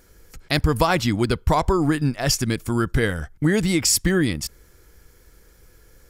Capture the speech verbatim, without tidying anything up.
and provide you with a proper written estimate for repair. We're the experienced